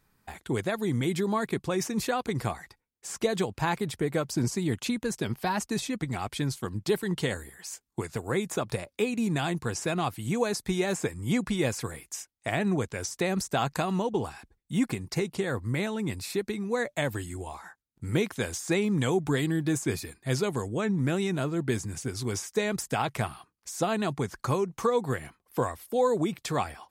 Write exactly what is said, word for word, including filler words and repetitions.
with every major marketplace and shopping cart. Schedule package pickups and see your cheapest and fastest shipping options from different carriers, with rates up to eighty-nine percent off U S P S and U P S rates. And with the Stamps dot com mobile app, you can take care of mailing and shipping wherever you are. Make the same no-brainer decision as over one million other businesses with Stamps dot com. Sign up with code PROGRAM for a four-week trial.